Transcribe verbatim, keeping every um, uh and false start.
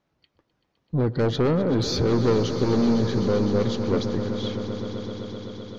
La casa és seu de l'Escola Municipal d'Arts Plàstiques.